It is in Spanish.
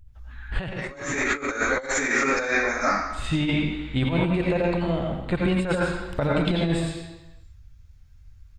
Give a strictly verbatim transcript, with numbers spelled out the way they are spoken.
Se disfruta, se disfruta además, ¿no? Sí, y bueno, ¿qué tal? ¿Cómo, ¿Qué piensas? ¿Para ti quién es?